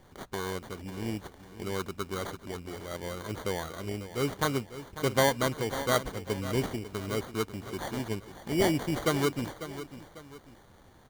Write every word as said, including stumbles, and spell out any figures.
experience that he needs in order to progress at the N B A level, and, and so on. I mean, those kind of developmental steps have been missing for most rookies this season. And yeah, you see some rookies, some rookies, some rookies.